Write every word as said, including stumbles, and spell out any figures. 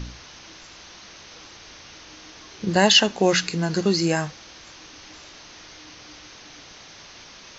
даша кошкина друзья